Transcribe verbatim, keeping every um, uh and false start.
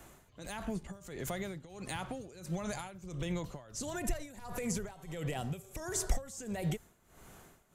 An apple is perfect. If I get a golden apple, it's one of the items for the bingo cards. So let me tell you how things are about to go down. The first person that gets